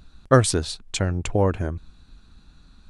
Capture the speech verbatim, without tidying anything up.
Ursus turned toward him.